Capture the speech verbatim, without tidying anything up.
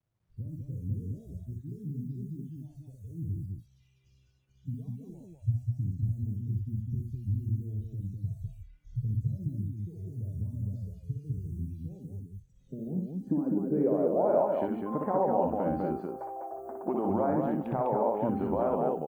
Choose the D I Y option for Colour fences. With a range of colour options available,